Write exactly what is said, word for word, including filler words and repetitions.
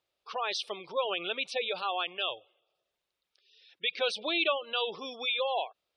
Christ from growing. Let me tell you how I know. Because we don't know who we are.